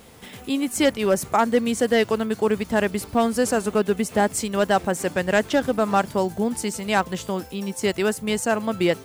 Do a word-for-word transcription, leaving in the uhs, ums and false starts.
ინიციატივას პანდემიისა და ეკონომიკური ვითარების ფონზე საზოგადოების დაცინვა დაფასებენ, რაც შეეხება მმართველ გუნდს, ისინი აღნიშნულ ინიციატივას მიესალმებიან.